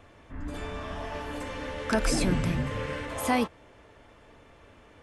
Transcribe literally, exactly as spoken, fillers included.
各小隊再